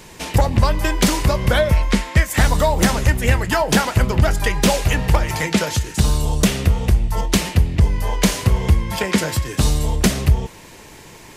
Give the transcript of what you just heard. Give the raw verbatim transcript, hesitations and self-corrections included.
From London to the Bay, it's hammer, go, hammer, empty hammer, yo, hammer, and the rest can go in play. Can't touch this. Can't touch this.